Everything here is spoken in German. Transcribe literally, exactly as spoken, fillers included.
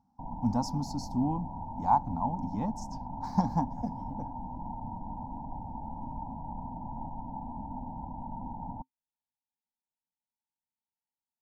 Und das müsstest du, ja genau, jetzt